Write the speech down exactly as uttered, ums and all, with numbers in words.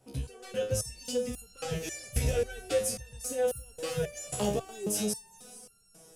Aber eins hast